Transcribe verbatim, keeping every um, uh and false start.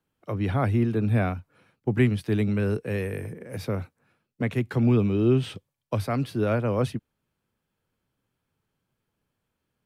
og vi har hele den her problemstilling med, øh, altså, man kan ikke komme ud og mødes, og samtidig er der også